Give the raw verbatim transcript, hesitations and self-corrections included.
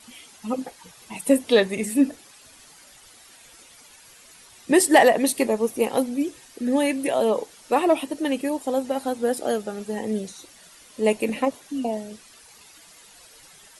أهو، احساس لذيذ. مش لا لا مش كده، بص يعني قصدي ان هو يدي اراء بصراحه. لو حطيت مانيكير وخلاص بقى، خلاص بلاش قرف بقى، ما تزهقنيش. لكن حاسه